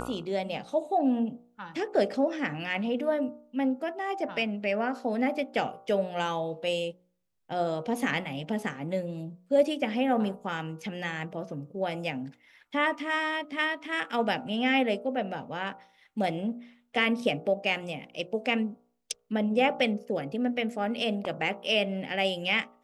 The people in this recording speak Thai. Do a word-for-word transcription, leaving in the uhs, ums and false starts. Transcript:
สี่เดือนเนี่ยเขาคงถ้าเกิดเขาหางานให้ด้วยมันก็น่าจะเป็นไปว่าเขาน่าจะเจาะจงเราไปเอ่อภาษาไหนภาษาหนึ่งเพื่อที่จะให้เรามีความชำนาญพอสมควรอย่างถ้าถ้าถ้าถ้าเอาแบบง่ายๆเลยก็เป็นแบบว่าเหมือนการเขียนโปรแกรมเนี่ยไอ้โปรแกรมมันแยกเป็นส่วนที่มันเป็นฟรอนต์เอนด์กับแบ็กเอนด์อะไรอย่างเงี้ย